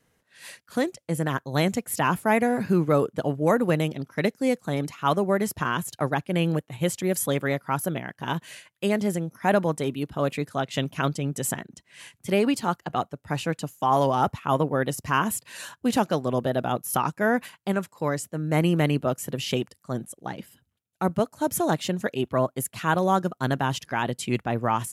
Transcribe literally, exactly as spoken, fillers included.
Clint is an Atlantic staff writer who wrote the award-winning and critically acclaimed How the Word Is Passed, A Reckoning with the History of Slavery Across America, and his incredible debut poetry collection, Counting Descent. Today, we talk about the pressure to follow up How the Word Is Passed. We talk a little bit about soccer, and of course, the many, many books that have shaped Clint's life. Our book club selection for April is Catalog of Unabashed Gratitude by Ross